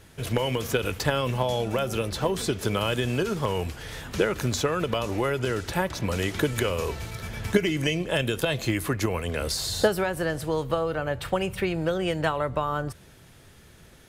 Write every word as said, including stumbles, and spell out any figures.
There's moments that a town hall residents hosted tonight in New Home. They're concerned about where their tax money could go. Good evening, and thank you for joining us. Those residents will vote on a twenty-three million dollar bond.